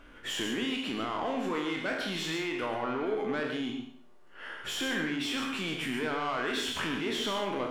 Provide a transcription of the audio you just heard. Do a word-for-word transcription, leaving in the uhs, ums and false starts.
Celui qui m'a envoyé baptiser dans l'eau m'a dit: celui sur qui tu verras l'Esprit descendre